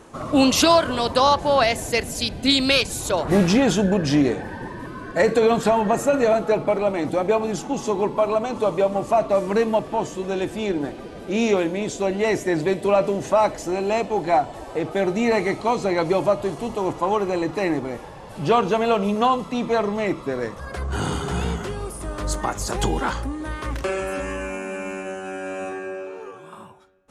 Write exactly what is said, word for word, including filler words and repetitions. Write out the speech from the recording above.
Un giorno dopo essersi dimesso. Bugie su bugie. Ha detto che non siamo passati davanti al Parlamento, abbiamo discusso col Parlamento, abbiamo fatto, avremmo apposto delle firme. Io e il Ministro degli Esteri, sventolato un fax dell'epoca e per dire che cosa che abbiamo fatto in tutto col favore delle tenebre. Giorgia Meloni, non ti permettere. Spazzatura.